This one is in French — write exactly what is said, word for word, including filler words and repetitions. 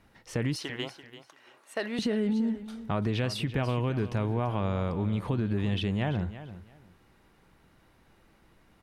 Salut Sylvie. Salut Jérémy. Alors déjà, super heureux de t'avoir euh, au micro de Devient Génial.